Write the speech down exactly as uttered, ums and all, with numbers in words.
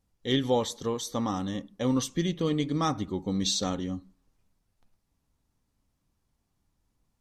E il vostro, stamane, è uno spirito enigmatico, commissario.